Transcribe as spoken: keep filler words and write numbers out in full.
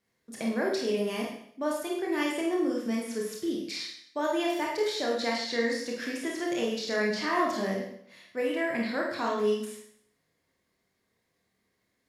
and rotating it while synchronizing the movements with speech. While the effect of show gestures decreases with age during childhood, Rader and her colleagues